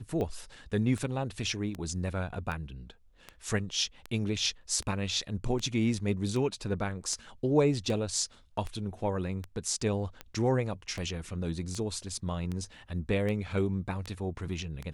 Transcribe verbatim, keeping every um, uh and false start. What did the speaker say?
Fourth, the Newfoundland fishery was never abandoned. French, English, Spanish and Portuguese made resort to the banks, always jealous, often quarrelling, but still drawing up treasure from those exhaustless mines and bearing home bountiful provision against